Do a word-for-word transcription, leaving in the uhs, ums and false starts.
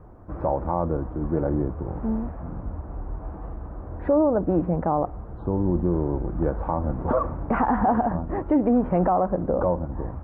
找他的就越来越多。嗯。收入呢比以前高了？收入就也差很多。就是比以前高了很多。高很多。